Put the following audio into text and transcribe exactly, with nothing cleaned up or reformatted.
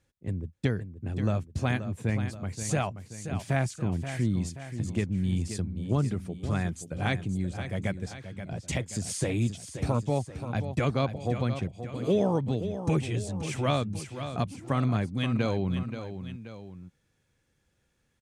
in the dirt, and I love planting things myself, and fast-growing trees has given me some wonderful plants that I can use. Like I got this uh, Texas sage, purple. I've dug up a whole bunch of horrible bushes and shrubs up front of my window, and